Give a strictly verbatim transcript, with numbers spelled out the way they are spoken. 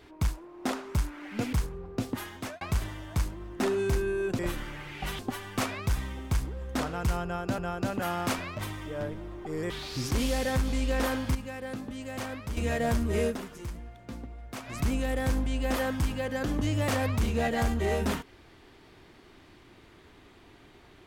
Na na na na na na na. Yeah, yeah. It's bigger than, bigger than, bigger than, bigger than, bigger than everything. It's bigger than, bigger than, bigger than, bigger than, bigger than everything.